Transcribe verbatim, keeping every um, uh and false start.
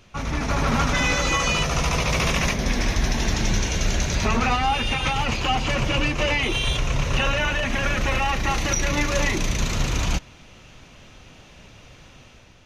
सम्राट सकाळ सहासष्ट चोवीस बरी कल्याण सम्राट सहासष्ट चोवीस बरी